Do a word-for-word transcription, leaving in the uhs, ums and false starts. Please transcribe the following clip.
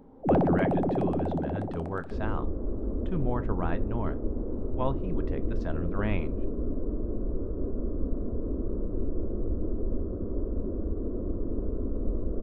but directed two of his men to work south, two more to ride north, while he would take the center of the range.